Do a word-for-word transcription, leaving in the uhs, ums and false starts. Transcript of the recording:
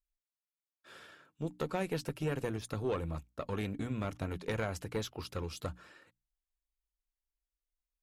Mutta kaikesta kiertelystä huolimatta olin ymmärtänyt eräästä keskustelusta,